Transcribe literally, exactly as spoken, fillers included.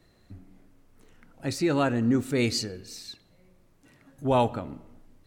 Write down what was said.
I see a lot of new faces. Welcome.